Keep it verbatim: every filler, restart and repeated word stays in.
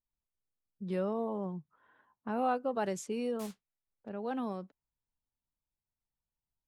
Yo hago algo parecido, pero bueno,